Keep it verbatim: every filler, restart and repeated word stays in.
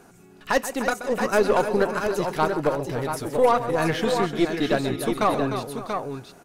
Heizt den Backofen also auf hundertachtzig Grad Ober- und Unterhitze vor. In eine Schüssel gebt ihr dann den Zucker und